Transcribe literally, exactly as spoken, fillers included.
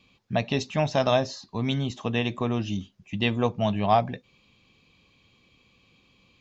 Ma question s'adresse au ministre de l'écologie, du développement durable